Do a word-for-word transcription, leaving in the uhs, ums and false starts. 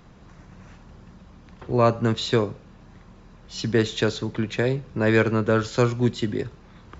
ладно все себя сейчас выключай наверное даже сожгу тебе